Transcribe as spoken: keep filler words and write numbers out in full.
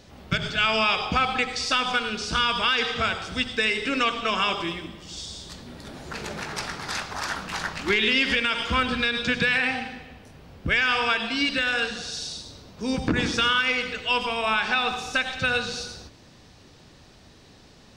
But our public servants have iPads which they do not know how to use. We live in a continent today where our leaders who preside over our health sectors